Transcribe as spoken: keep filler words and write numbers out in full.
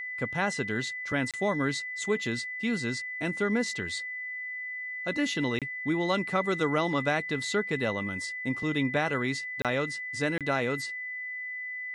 capacitors, transformers, switches, fuses, and thermistors. Additionally, we will uncover the realm of active circuit elements, including batteries, diodes, Zener diodes,